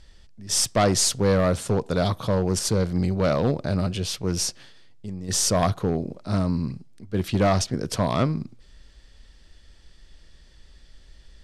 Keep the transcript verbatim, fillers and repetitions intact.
this space where I thought that alcohol was serving me well, and I just was in this cycle. Um, but if you'd asked me at the time,